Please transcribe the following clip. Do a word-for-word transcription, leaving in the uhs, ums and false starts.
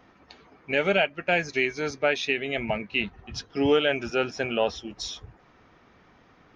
Never advertise razors by shaving a monkey; it's cruel and results in lawsuits.